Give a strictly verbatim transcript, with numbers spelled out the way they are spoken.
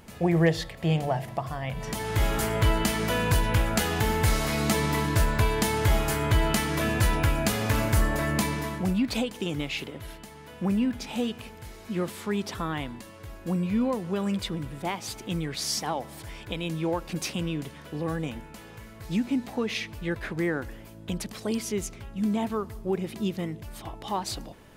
we risk being left behind. When you take the initiative, when you take your free time, when you are willing to invest in yourself and in your continued learning, you can push your career into places you never would have even thought possible.